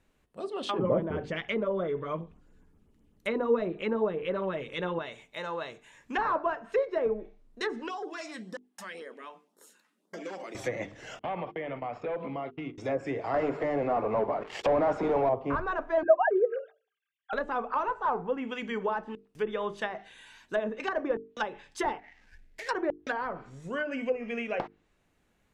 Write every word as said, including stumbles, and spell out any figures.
What's my shit? I'm going out, chat. Ain't no way, bro. Ain't no way. Ain't no way. Ain't no way. Ain't no way. Ain't no way. Nah, but C J, there's no way you're done right here, bro. Nobody fan. I'm a fan of myself and my kids. That's it. I ain't fanning out of nobody. So when I see them walk in, I'm not a fan of nobody. Unless I, unless I really, really be watching videos, chat. Like it gotta be a like chat. It gotta be a, I really, really, really like.